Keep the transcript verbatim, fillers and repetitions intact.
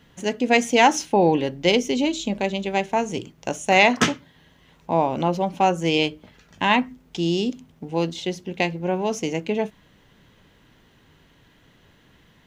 Essa daqui vai ser as folhas, desse jeitinho que a gente vai fazer, tá certo? Ó, nós vamos fazer aqui, vou, deixa eu explicar aqui pra vocês. Aqui eu já...